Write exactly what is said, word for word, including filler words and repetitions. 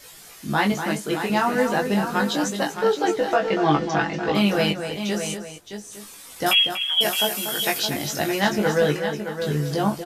Minus my sleeping hours, I've been conscious. That feels like a fucking long time. But anyways, just, just don't, don't be a fucking perfectionist. I mean, that's what it really, don't